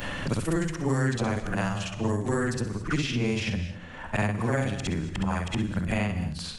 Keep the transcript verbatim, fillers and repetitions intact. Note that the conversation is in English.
The first words I pronounced were words of appreciation and gratitude to my two companions.